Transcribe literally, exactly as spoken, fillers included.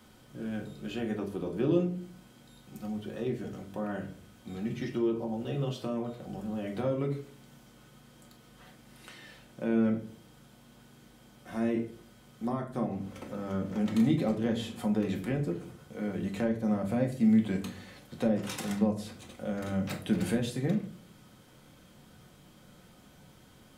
Uh, we zeggen dat we dat willen. Dan moeten we even een paar minuutjes door, allemaal Nederlandstalig, allemaal heel erg duidelijk. Uh, hij maakt dan uh, een uniek adres van deze printer. Uh, je krijgt daarna vijftien minuten de tijd om dat uh, te bevestigen.